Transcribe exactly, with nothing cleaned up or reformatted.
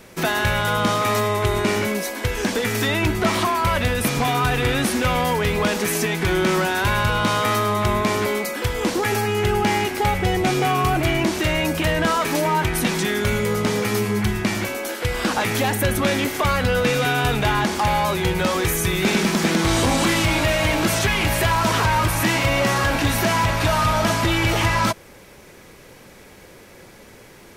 found. They think the hardest part is knowing when to stick around. When we wake up in the morning thinking of what to do, I guess that's when you finally learn that all you know is see through. We name the streets our house in, 'cause they're gonna be hell.